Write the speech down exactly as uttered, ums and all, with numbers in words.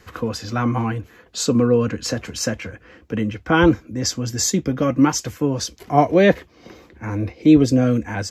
of course, is Landmine, Summer Order, etc, et cetera. But in Japan, this was the Super God Master Force artwork, and he was known as